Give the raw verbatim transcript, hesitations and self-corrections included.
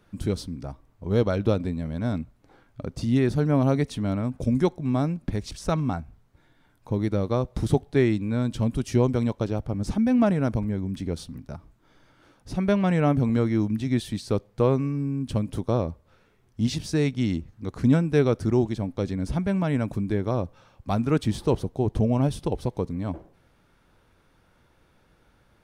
투였습니다. 왜 말도 안 되냐면은 어, 뒤에 설명을 하겠지만은 공격군만 백십삼만, 거기다가 부속되어 있는 전투 지원 병력까지 합하면 삼백만이라는 병력이 움직였습니다. 삼백만이라는 병력이 움직일 수 있었던 전투가 이십 세기, 그러니까 근현대가 들어오기 전까지는 삼백만이라는 군대가 만들어질 수도 없었고 동원할 수도 없었거든요.